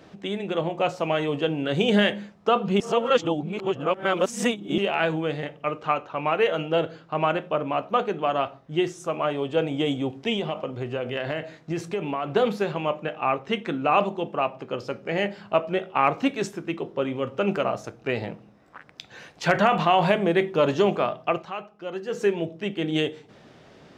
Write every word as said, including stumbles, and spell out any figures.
तीन ग्रहों का समायोजन नहीं है तब भी ये आए हुए हैं, अर्थात हमारे अंदर हमारे परमात्मा के द्वारा ये समायोजन, ये युक्ति यहाँ पर भेजा गया है, जिसके माध्यम से हम अपने आर्थिक लाभ को प्राप्त कर सकते हैं, अपने आर्थिक स्थिति को परिवर्तन करा सकते हैं। छठा भाव है मेरे कर्जों का, अर्थात कर्ज से मुक्ति के लिए